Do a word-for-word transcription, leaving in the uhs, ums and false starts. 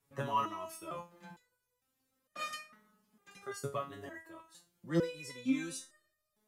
them on and off, though. Press the button and there it goes. Really easy to use.